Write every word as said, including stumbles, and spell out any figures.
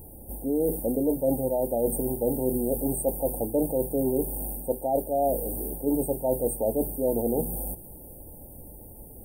ये आंदोलन बंद हो रहा है, गायत्री बंद हो रही है, इन सब का खंडन करते हुए सरकार का केंद्र सरकार का स्वागत किया उन्होंने।